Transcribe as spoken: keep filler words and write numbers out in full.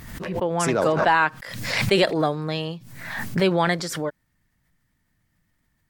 People want to go back. They get lonely. They want to just work.